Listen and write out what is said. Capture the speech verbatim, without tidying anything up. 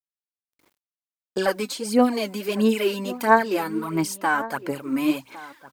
La decisione di venire in Italia non è stata per me